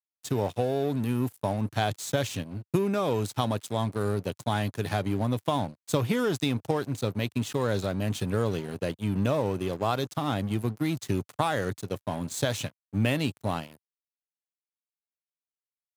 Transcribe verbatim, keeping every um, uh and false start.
to a whole new phone patch session. Who knows how much longer the client could have you on the phone. So here is the importance of making sure, as I mentioned earlier, that you know the allotted time you've agreed to prior to the phone session. Many clients